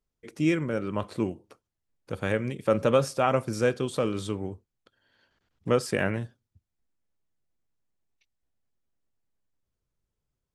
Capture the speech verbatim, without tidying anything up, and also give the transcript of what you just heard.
كتير من المطلوب. تفهمني؟ فانت بس تعرف ازاي توصل للزبون. بس يعني